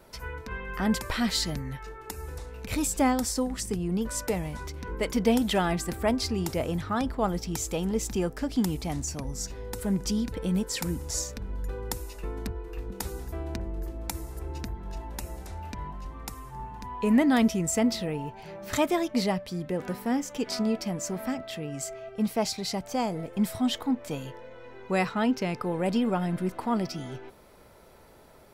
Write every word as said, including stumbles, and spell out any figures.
and passion. Christelle sourced the unique spirit that today drives the French leader in high-quality stainless steel cooking utensils from deep in its roots. In the nineteenth century, Frédéric Japy built the first kitchen utensil factories in Fesches-le-Châtel in Franche-Comté, where high-tech already rhymed with quality